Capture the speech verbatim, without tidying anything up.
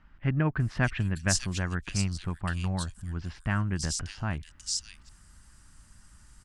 had no conception that vessels ever came so far north and was astounded at the sight.